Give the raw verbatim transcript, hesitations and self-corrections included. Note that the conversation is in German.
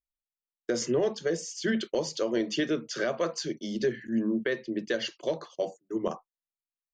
Das Nordwest-Südost orientierte trapezoide Hünenbett mit der Sprockhoff-Nr.